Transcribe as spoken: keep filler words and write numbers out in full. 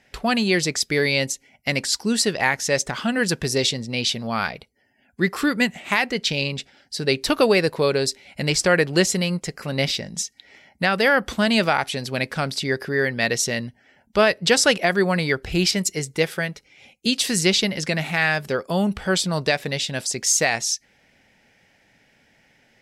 twenty years experience, and exclusive access to hundreds of positions nationwide. Recruitment had to change, so they took away the quotas and they started listening to clinicians. Now, there are plenty of options when it comes to your career in medicine, but just like every one of your patients is different, each physician is going to have their own personal definition of success.